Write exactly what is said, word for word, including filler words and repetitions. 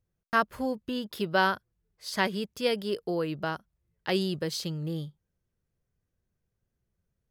ꯁꯥꯐꯨ ꯄꯤꯈꯤꯕ ꯁꯥꯍꯤꯇ꯭ꯌꯒꯤ ꯑꯣꯏꯕ ꯑꯏꯕꯁꯤꯡꯅꯤ꯫